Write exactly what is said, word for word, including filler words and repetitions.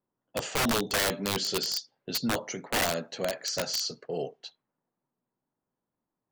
A formal diagnosis is not required to access support.